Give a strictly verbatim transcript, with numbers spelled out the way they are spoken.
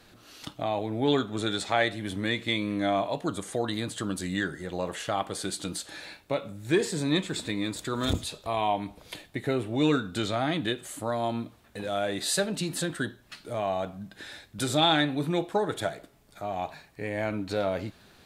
Uh, when Willard was at his height, he was making uh, upwards of forty instruments a year. He had a lot of shop assistants. But this is an interesting instrument um, because Willard designed it from a seventeenth century uh, design with no prototype. Uh, and uh, he